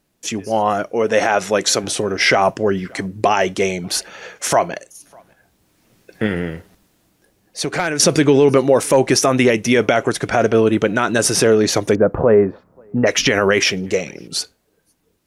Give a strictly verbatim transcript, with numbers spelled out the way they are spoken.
if you want, or they have like some sort of shop where you can buy games from it. Mm-hmm. So kind of something a little bit more focused on the idea of backwards compatibility, but not necessarily something that plays next generation games.